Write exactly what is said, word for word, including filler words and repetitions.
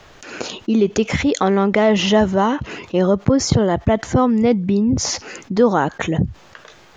Il est écrit en langage Java et repose sur la plateforme NetBeans d'Oracle.